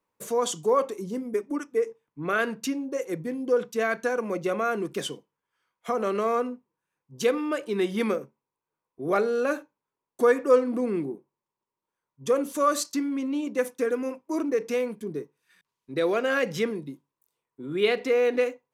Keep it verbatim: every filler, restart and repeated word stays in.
Fos goto e yimɓe ɓurɓe mantinde e bindol tiyatar mo jamanu keso. Hono noon jemma ina yima walla koyɗol ndungu. John Fos timmini deftere mum ɓurde tengtude nde wona jimɗi wiyetende